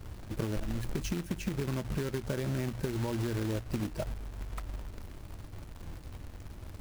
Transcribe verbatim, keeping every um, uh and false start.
I programmi specifici devono prioritariamente svolgere le attività.